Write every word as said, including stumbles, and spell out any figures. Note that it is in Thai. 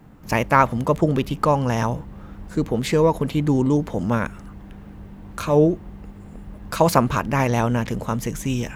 สายตาผมก็พุ่งไปที่กล้องแล้วคือผมเชื่อว่าคนที่ดูรูปผมอ่ะเขาเขาสัมผัสได้แล้วนะถึงความเซ็กซี่อ่ะ